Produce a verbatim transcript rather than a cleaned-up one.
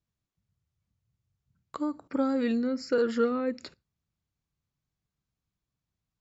как правильно сажать